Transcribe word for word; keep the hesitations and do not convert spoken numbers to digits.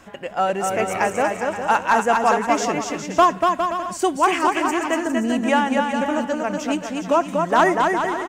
Uh, respects as a uh, as a politician. But, but so what happens is that the media and the people of the country got lulled